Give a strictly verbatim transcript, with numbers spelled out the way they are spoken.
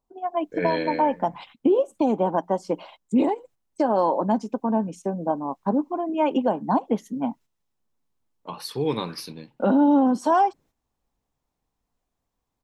宮が一番長いかな。人生で私、じゅうねん以上同じところに住んだのはカリフォルニア以外ないですね。あ、そうなんですね。うん、最